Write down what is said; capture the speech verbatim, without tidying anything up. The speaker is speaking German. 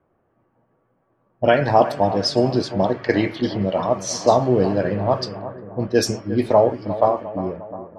Reinhard war der Sohn des markgräflichen Rats Samuel Reinhard und dessen Ehefrau Eva Behr.